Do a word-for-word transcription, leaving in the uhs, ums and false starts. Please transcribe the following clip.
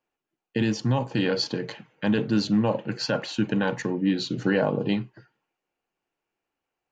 It is not theistic, and it does not accept supernatural views of reality.